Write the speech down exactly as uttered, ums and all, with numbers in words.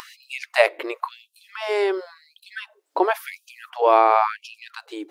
il tecnico, come come come fai nella tua giornata tipo?